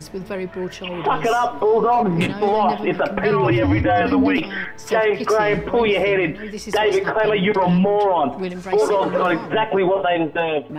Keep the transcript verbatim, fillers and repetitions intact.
with very broad shoulders. Fuck it up, Bulldogs. It's life. It's a penalty every day of the week. James Graham, pull your head in. David Clemmer, you're a moron. Bulldogs got exactly what they deserve.